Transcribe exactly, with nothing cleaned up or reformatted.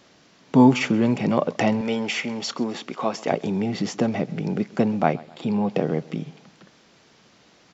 Both children cannot attend mainstream schools because their immune systems have been weakened by chemotherapy.